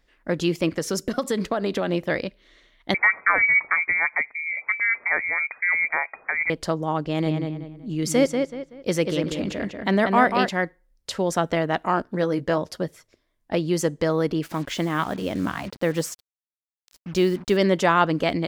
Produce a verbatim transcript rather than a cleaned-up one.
Or do you think this was built in twenty twenty-three? And it to log in and use it is a game changer. And there are H R tools out there that aren't really built with a usability functionality in mind. They're just do doing the job and getting it